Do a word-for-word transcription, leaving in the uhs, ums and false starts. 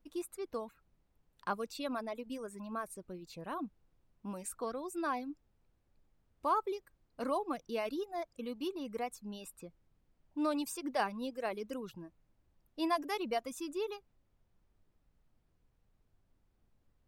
из цветов. А вот чем она любила заниматься по вечерам, мы скоро узнаем. Павлик, Рома и Арина любили играть вместе, но не всегда они играли дружно. Иногда ребята сидели